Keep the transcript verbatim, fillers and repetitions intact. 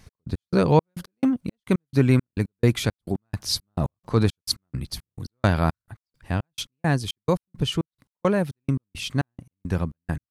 רוב ההבדלים, יש גם הבדלים לגבי כשהתרומה עצמה או הקודש עצמם נצפו. זו הערה. הערה השנייה זה שבאופן פשוט כל ההבדלים במשנה הם דרבנן.